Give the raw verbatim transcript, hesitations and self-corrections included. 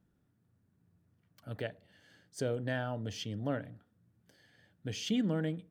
Okay, so now machine learning. Machine learning